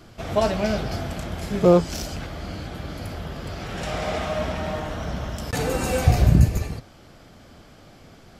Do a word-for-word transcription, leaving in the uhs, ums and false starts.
八点半。嗯。